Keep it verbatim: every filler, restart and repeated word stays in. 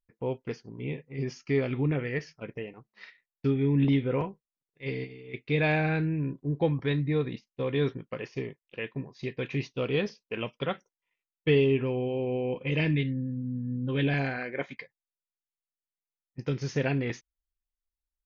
puedo presumir es que alguna vez, ahorita ya no, tuve un libro eh, que eran un compendio de historias, me parece, traía como siete, ocho historias de Lovecraft, pero eran en novela gráfica. Entonces eran